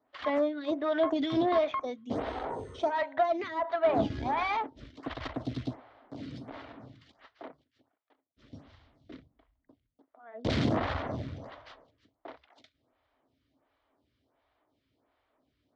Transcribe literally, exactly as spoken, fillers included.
मैंने वही दोनों की दोनों वेस्ट कर दी। शॉटगन हाथ में है।